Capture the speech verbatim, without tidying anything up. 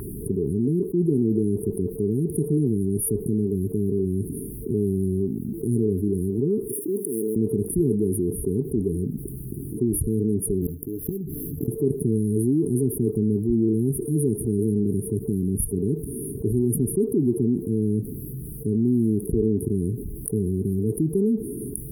tudó ember ugyanúgy elszakadt tovább, csak leválasztotta magát erről, a, erről a világról, és utána, amikor kiadja az írtót, ugye húsz-harminc évvel később, akkor kvázi ez a fajta megújulás ezekre az emberekre támaszkodott, és hogy ezt most hogy tudjuk a, a, a mi korunkra rávetíteni,